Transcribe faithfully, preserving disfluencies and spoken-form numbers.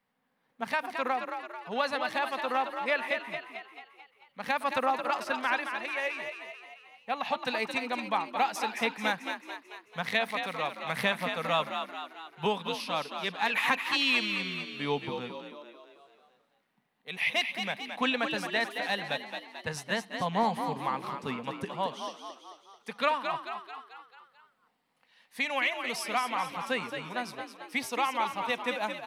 مخافة الرب هو ذا مخافة الرب هي الحكمة. مخافة الرب رأس المعرفة هي هي. يلا حط الآيتين جنب بعض. رأس الحكمة مخافة الرب، مخافة الرب بغض الشر. يبقى الحكيم بيبغض. الحكمة كل ما تزداد في قلبك تزداد تنافر مع الخطية، ما تطيقهاش، تكرهها. في نوعين من الصراع مع الخطية بالمناسبة. في صراع مع الخطية بتبقى